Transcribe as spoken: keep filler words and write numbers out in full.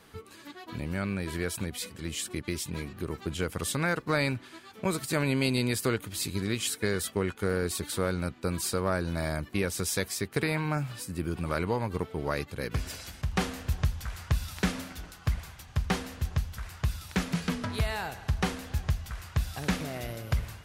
одноименной известной психоделической песни группы Jefferson Airplane. Музыка, тем не менее, не столько психоделическая, сколько сексуально-танцевальная пьеса «Sexy Cream» с дебютного альбома группы White Rabbit.